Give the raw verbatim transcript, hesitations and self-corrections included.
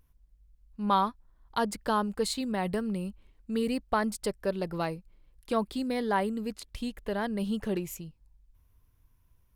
ਮਾਂ, ਅੱਜ ਕਾਮਕਸ਼ੀ ਮੈਡਮ ਨੇ ਮੇਰੇ ਪੰਜ ਚੱਕਰ ਲਗਵਾਏ ਕਿਉਂਕਿ ਮੈਂ ਲਾਈਨ ਵਿੱਚ ਠੀਕ ਤਰ੍ਹਾਂ ਨਹੀਂ ਖੜ੍ਹੀ ਸੀ।